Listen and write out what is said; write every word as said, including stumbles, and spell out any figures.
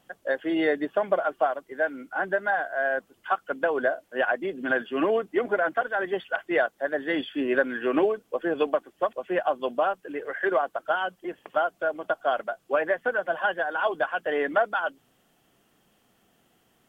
في ديسمبر الفارط. إذا عندما تستحق الدولة العديد من الجنود يمكن أن ترجع لجيش الاحتياط. هذا الجيش فيه إذا الجنود وفيه ضباط الصف وفيه الضباط اللي أحيلوا على التقاعد في صفات متقاربة. وإذا سدت الحاجة العودة حتى ما بعد